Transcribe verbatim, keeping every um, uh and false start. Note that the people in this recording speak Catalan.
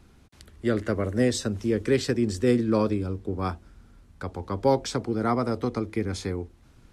I el taverner sentia créixer dins d'ell l'odi al Cubà, que a poc a poc s'apoderava de tot el que era seu.